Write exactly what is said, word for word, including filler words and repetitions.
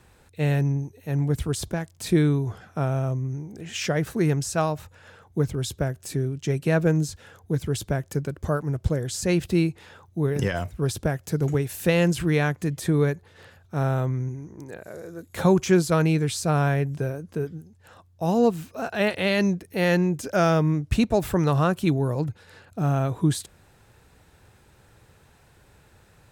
And and with respect to um, Scheifele himself, with respect to Jake Evans, with respect to the Department of Player Safety, with yeah. respect to the way fans reacted to it, um, uh, the coaches on either side, the the all of uh, and and um, people from the hockey world uh, who. St-